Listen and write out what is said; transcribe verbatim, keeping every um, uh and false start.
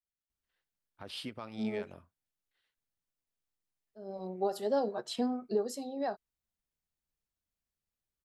还西方音乐嗯呢？呃，我觉得我听流行音乐